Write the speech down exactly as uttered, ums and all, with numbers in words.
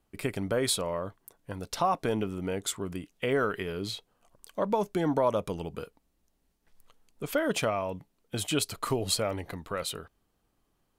the kick and bass are, and the top end of the mix where the air is, are both being brought up a little bit. The Fairchild is just a cool sounding compressor.